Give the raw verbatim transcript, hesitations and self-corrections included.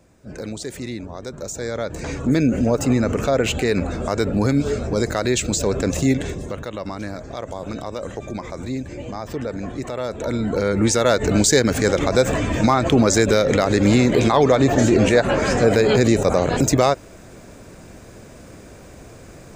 المسافرين وعدد السيارات من مواطنين بالخارج كان عدد مهم، وذلك علاش مستوى التمثيل تبارك الله معناها أربعة من أعضاء الحكومة حاضرين مع ثلة من إطارات الوزارات المساهمة في هذا الحدث، ومع أنتم زاد الإعلاميين اللي نعولوا عليكم لإنجاح هذه التظاهرة. انتباهات